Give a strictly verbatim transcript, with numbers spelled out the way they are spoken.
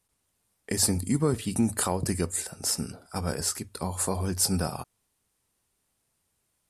Es sind überwiegend krautige Pflanzen, aber es gibt auch verholzende Arten.